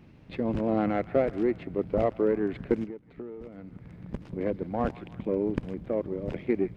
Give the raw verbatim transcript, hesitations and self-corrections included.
You on the line. I tried to reach you, but the operators couldn't get through, and we had the market closed, and we thought we ought to hit it